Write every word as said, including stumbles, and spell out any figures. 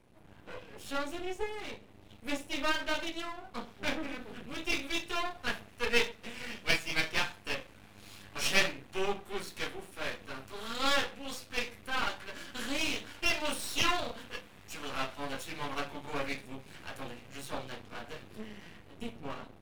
Champs-Élysées, Festival d'Avignon, Boutique Vuitton. Tenez, voici ma carte. J'aime beaucoup ce que vous faites. Un très beau spectacle, rire, émotion. Je voudrais apprendre absolument le racongo avec vous. Attendez, je sors mon iPad. Dites-moi,